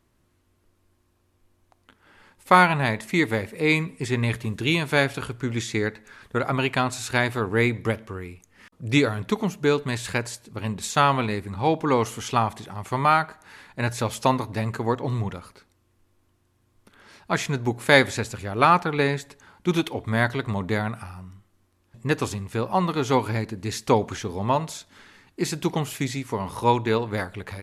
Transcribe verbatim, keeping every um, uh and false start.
Fahrenheit vierhonderdeenenvijftig is in negentien drieënvijftig gepubliceerd door de Amerikaanse schrijver Ray Bradbury, die er een toekomstbeeld mee schetst waarin de samenleving hopeloos verslaafd is aan vermaak en het zelfstandig denken wordt ontmoedigd. Als je het boek vijfenzestig jaar later leest, doet het opmerkelijk modern aan. Net als in veel andere zogeheten dystopische romans, is de toekomstvisie voor een groot deel werkelijkheid.